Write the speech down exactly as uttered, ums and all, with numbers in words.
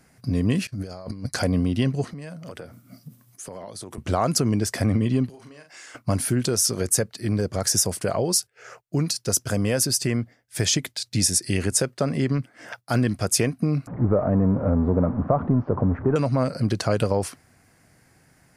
Nämlich, wir haben keinen Medienbruch mehr oder voraus so geplant, zumindest keinen Medienbruch mehr. Man füllt das Rezept in der Praxissoftware aus und das Premier-System verschickt dieses E-Rezept dann eben an den Patienten über einen ähm, sogenannten Fachdienst. Da komme ich später nochmal im Detail darauf.